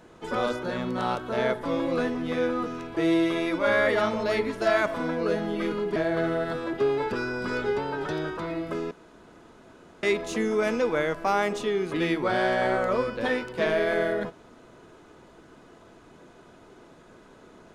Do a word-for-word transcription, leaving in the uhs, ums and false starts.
Trust them not, they're fooling you. Beware, young ladies, they're fooling you. Beware. Hate you and to wear fine shoes. Beware, oh take care.